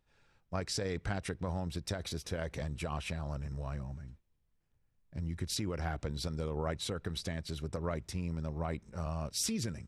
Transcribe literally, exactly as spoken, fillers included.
like, say, Patrick Mahomes at Texas Tech and Josh Allen in Wyoming. And you could see what happens under the right circumstances with the right team and the right uh, seasoning.